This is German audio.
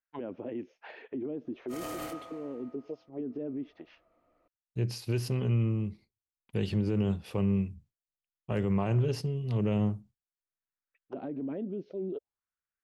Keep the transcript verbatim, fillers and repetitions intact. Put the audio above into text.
mehr weiß. Ich weiß nicht, für mich ist das, das ist mir sehr wichtig. Jetzt Wissen in welchem Sinne? Von Allgemeinwissen oder? Allgemeinwissen